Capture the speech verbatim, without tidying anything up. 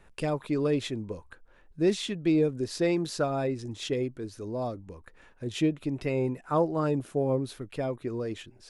calculation book. This should be of the same size and shape as the logbook and should contain outline forms for calculations.